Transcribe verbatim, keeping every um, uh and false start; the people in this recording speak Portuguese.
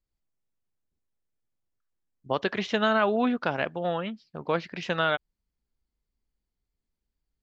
Bota Cristiano Araújo, cara. É bom, hein? Eu gosto de Cristiano Araújo.